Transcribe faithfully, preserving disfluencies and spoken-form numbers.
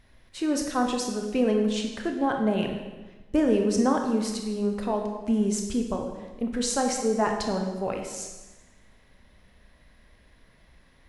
She was conscious of a feeling which she could not name. Billy was not used to being called "these people" in precisely that tone of voice.